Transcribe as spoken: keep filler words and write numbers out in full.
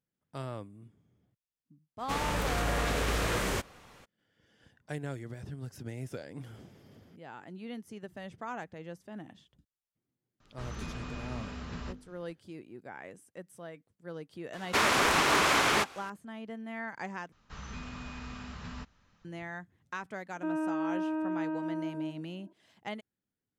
Um. Baller. I know, your bathroom looks amazing. Yeah, and you didn't see the finished product I just finished. I'll have to check it out. It's really cute, you guys. It's like really cute. And I took last night in there. I had in there after I got a massage from my woman named Amy. And